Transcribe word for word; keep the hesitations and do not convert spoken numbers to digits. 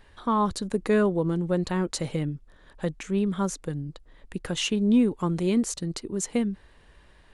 heart of the girl woman went out to him, her dream husband, because she knew on the instant it was him.